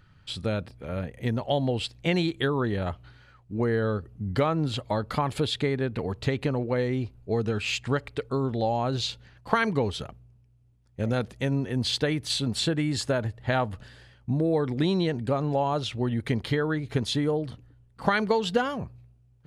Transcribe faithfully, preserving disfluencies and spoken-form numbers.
that uh, in almost any area where guns are confiscated or taken away or there's stricter laws, crime goes up. And that in, in states and cities that have more lenient gun laws where you can carry concealed, crime goes down.